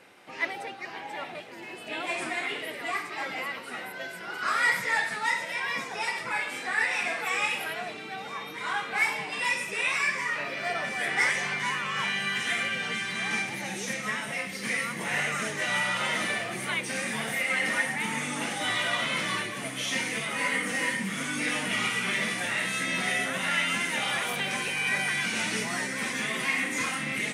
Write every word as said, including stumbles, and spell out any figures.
I'm going to take your picture, okay? Can you still? Okay, ready? Yeah. Okay. Awesome. So let's get this dance party started, okay? All right. Can you guys dance?